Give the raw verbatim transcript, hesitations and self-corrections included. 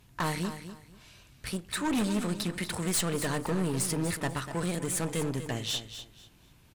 Harry prit tous les livres qu'il put trouver sur les dragons et ils se mirent à parcourir des centaines de pages.